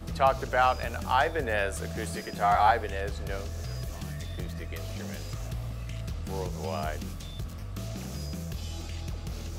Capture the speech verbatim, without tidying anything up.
We talked about an Ibanez acoustic guitar. Ibanez, you know, acoustic instrument worldwide.